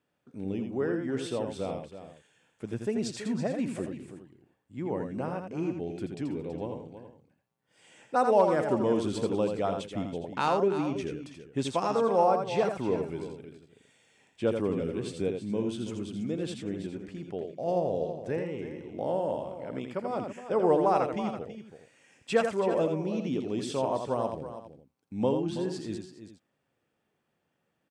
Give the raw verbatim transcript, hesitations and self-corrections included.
wear yourselves out, for the thing is too heavy for you. You are not able to do it alone. Not long after Moses had led God's people out of Egypt, his father-in-law Jethro visited. Jethro noticed that Moses was ministering to the people all day long. I mean, come on, there were a lot of people. Jethro immediately saw a problem. Moses is